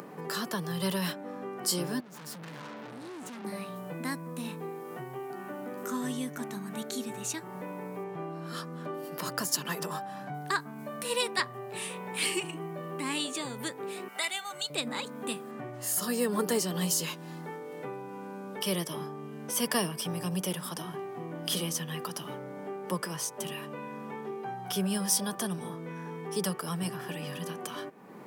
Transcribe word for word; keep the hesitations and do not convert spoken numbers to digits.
肩濡れる。自分いいじゃない。だってこういうこともできるでしょ。バカじゃないの。あ、照れた大丈夫、誰も見てないって。そういう問題じゃないし。けれど世界は君が見てるほど綺麗じゃないことを僕は知ってる。君を失ったのもひどく雨が降る夜だった。